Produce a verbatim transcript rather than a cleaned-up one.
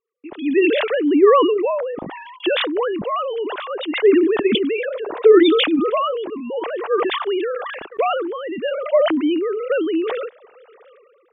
If you get friendly, you're on the wall. Just one bottle of concentrated whipping meat. thirty-two bottles of multi-purpose cleaner. Bottom line is that apart from being friendly,